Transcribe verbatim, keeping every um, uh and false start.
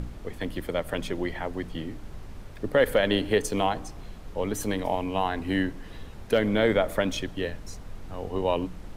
We thank you for that friendship we have with you. We pray for any here tonight or listening online who don't know that friendship yet, or who are